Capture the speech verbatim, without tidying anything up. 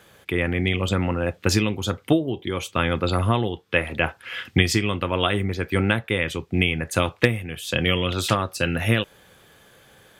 niin niillä on semmoinen, että silloin kun sä puhut jostain, jota sä haluat tehdä, niin silloin tavallaan ihmiset jo näkee sut niin, että sä oot tehnyt sen, jolloin sä saat sen helppoa.